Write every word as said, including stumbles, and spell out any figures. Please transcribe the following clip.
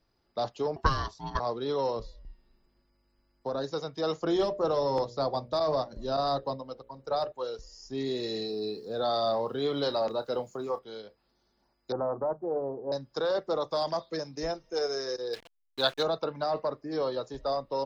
las chumpas, los abrigos. Por ahí se sentía el frío, pero se aguantaba. Ya cuando me tocó entrar, pues sí, era horrible. La verdad que era un frío que, que la verdad que entré, pero estaba más pendiente de, de a qué hora terminaba el partido, y así estaban todos